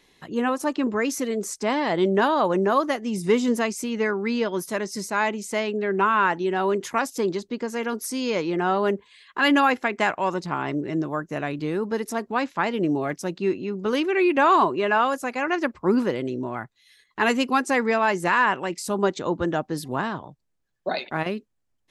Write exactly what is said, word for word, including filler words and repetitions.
You know, it's like embrace it instead and know, and know that these visions I see, they're real instead of society saying they're not, you know, and trusting just because I don't see it, you know, and, and I know I fight that all the time in the work that I do, but it's like, why fight anymore? It's like, you, you believe it or you don't, you know, it's like, I don't have to prove it anymore. And I think once I realized that, like so much opened up as well. Right. Right.